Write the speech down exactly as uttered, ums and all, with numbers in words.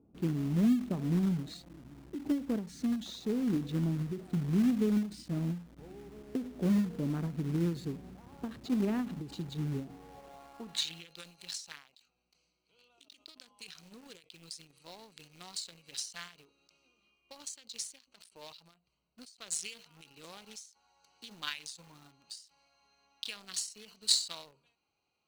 que muito a menos e com o coração cheio de uma indefinível emoção, o quanto é maravilhoso partilhar deste dia, o dia do aniversário, e que toda a ternura que nos envolve em nosso aniversário possa, de certa forma, nos fazer melhores e mais humanos, que ao nascer do sol,